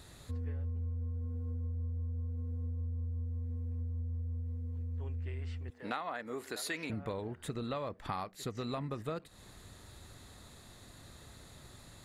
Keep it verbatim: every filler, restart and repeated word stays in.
werden. Now I move the singing bowl to the lower parts of the lumber vertebrae.